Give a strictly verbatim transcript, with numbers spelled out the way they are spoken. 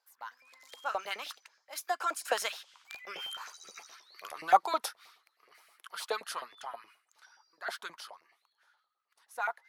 Warum denn nicht? Ist eine Kunst für sich. Na gut. Stimmt schon, Tom. Das stimmt schon. Sag,